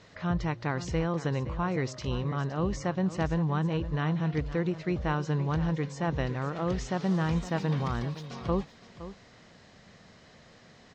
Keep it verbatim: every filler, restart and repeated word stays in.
Contact our sales and inquires team on zero seven seven one eight nine three three one zero seven or zero seven nine seven one, zero